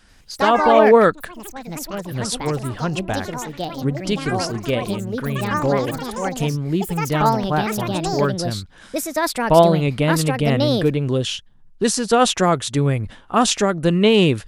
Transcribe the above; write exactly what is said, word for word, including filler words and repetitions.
Stop all work. And a swarthy hunchback, ridiculously gay in green and gold, came leaping down the platform towards him, bawling again and again in good English, "This is Ostrog's doing! Ostrog the knave!